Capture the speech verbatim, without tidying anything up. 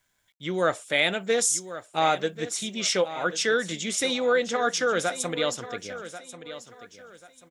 You were a fan of this? You were a fan uh, the, of this? The T V show uh, Archer. Did you say you were into Archer, or is that somebody else I'm thinking of?